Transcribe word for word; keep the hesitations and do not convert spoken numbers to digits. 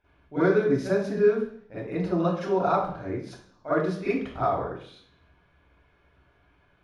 whether the sensitive and intellectual appetites are distinct powers.